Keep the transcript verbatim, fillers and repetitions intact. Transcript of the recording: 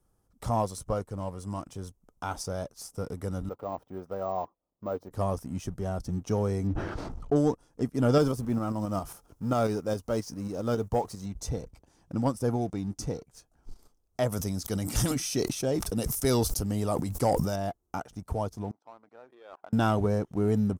cars are spoken of as much as assets that are going to look after you as they are motor cars that you should be out enjoying. Or, if you know, those of us who've been around long enough know that there's basically a load of boxes you tick, and once they've all been ticked, everything's going to go shit-shaped, and it feels to me like we got there actually quite a long time ago. Yeah. And now we're we're in the